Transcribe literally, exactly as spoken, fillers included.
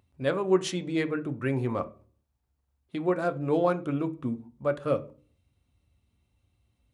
Never would she be able to bring him up. He would have no one to look to but her.